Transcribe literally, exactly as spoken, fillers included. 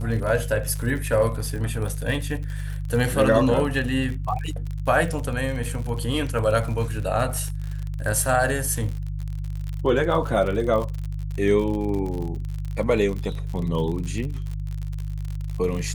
por linguagem, TypeScript, algo que eu sei mexer bastante. Também fora Legal, do Node cara. ali, Python também mexi um pouquinho, trabalhar com banco de dados. Essa área, sim. Pô, legal, cara, legal. Eu trabalhei um tempo com Node, foram uns